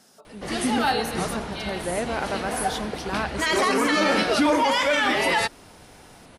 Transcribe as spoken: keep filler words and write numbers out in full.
Außer Partei selber, aber was ja schon klar ist.